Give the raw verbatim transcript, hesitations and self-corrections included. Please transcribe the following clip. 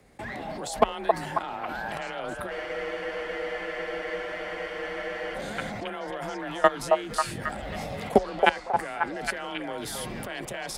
Responded, uh, had a great, went over one hundred yards each. Quarterback, uh, Mitch Allen was fantastic.